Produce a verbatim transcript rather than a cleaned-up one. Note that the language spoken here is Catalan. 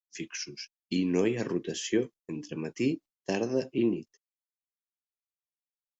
fixos i no hi ha rotació entre matí, tarda i nit.